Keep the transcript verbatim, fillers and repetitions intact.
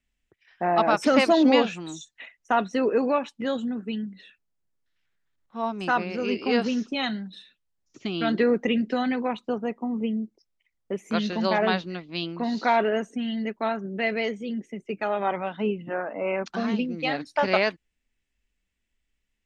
Ah, Opa, são, percebes são mesmo? gostos, sabes? Eu, eu gosto deles novinhos, Oh, amiga, sabes? Ali eu, com eu- vinte anos. Pronto, sim, eu trintona, eu gosto deles é com vinte, assim, gostas com deles cara, mais com novinhos. cara assim, ainda quase de bebezinho, sem ser aquela barba rija. É, com Ai, vinte mulher, anos, está tá, tá credo.